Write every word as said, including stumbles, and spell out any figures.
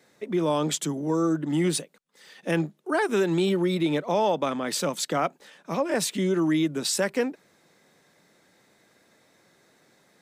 It belongs to Word Music. And rather than me reading it all by myself, Scott, I'll ask you to read the second